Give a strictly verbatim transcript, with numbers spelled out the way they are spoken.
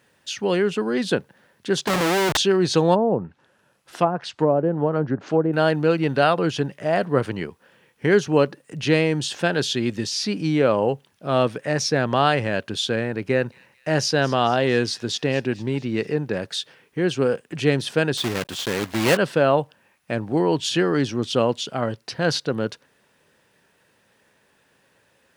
Well, here's a reason. Just on the World Series alone, Fox brought in one hundred forty-nine million dollars in ad revenue. Here's what James Fennessy, the C E O of S M I, had to say. And again, S M I is the Standard Media Index. Here's what James Fennessy had to say. The N F L and World Series results are a testament